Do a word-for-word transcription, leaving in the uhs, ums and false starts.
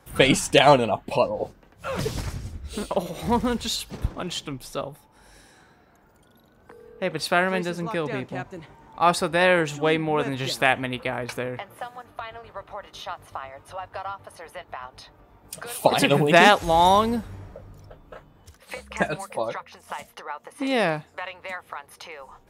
face down in a puddle. Oh, just punched himself. Hey, but Spider-Man doesn't kill down, people. Captain. Also, there's way more than just that many guys there. And someone finally reported shots fired, so I've got officers inbound. Good finally? That long? Fisk has more construction sites throughout the city. Yeah. Betting their fronts too.